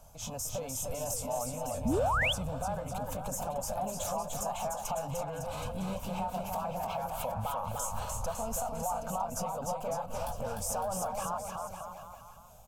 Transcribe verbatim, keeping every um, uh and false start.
in a space in a small unit. What's even better, you can fit this in almost any truck that's a half ton bigger, even if you have a five and a half foot box. Definitely something you want to come out and take a look at. They're selling like hot.